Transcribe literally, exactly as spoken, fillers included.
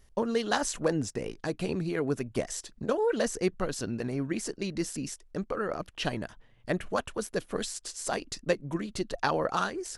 Only last Wednesday I came here with a guest, no less a person than a recently deceased Emperor of China. And what was the first sight that greeted our eyes?